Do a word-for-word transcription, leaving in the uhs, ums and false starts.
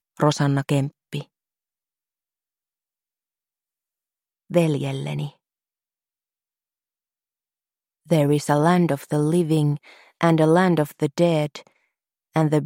Rosanna Kemppi. Veljelleni. There is a land of the living and a land of the dead, and the